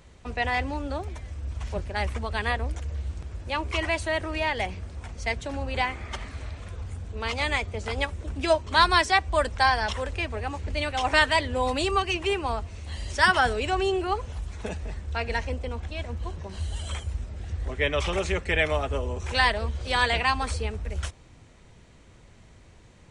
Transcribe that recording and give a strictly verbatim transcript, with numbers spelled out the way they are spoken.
Campeona del mundo, porque la del fútbol ganaron. Y aunque el beso de Rubiales se ha hecho muy viral, mañana este señor, yo, vamos a ser portada. ¿Por qué? Porque hemos tenido que volver a hacer lo mismo que hicimos sábado y domingo para que la gente nos quiera un poco. Porque nosotros sí os queremos a todos. Claro, y os alegramos siempre.